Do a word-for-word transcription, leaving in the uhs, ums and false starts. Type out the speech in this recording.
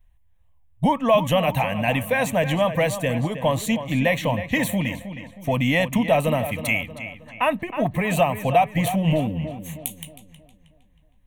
Goodluck Jonathan na the first Nigerian president wey concede election peacefully for the year two thousand fifteen, and people praise am for that peaceful move.